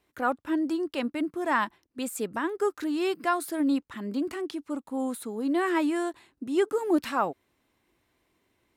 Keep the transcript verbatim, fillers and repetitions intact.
Crowdfunding केम्पेनफोरा बेसेबां गोख्रैयै गावसोरनि फान्डिं थांखिफोरखौ सौहैनो हायो बेयो गोमोथाव।